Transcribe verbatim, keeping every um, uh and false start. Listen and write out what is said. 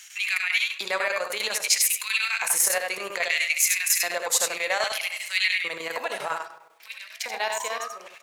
Mónica Marín y Laura Cotilos, ella es psicóloga, asesora técnica de la Dirección Nacional de Apoyo a Liberados, a quienes les doy la bienvenida. ¿Cómo les va? Bueno, muchas gracias.